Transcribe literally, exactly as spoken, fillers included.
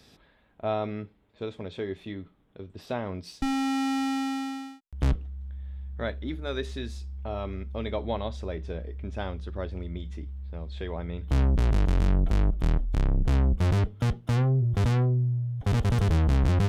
Um, so I just want to show you a few of the sounds. Right, even though this is um, only got one oscillator, it can sound surprisingly meaty. So I'll show you what I mean.